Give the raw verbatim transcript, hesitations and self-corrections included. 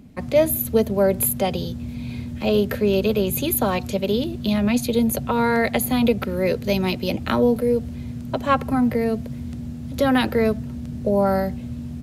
Practice with word study. I created a seesaw activity, and my students are assigned a group. They might be an owl group, a popcorn group, a donut group, or